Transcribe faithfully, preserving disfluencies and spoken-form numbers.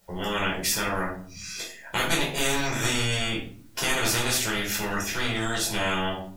marijuana, et cetera. I've been in the cannabis industry for three years now.